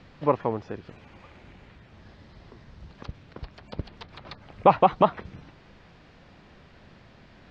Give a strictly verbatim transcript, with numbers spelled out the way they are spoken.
Performance ആയിരിക്കും. വാ വാ വാ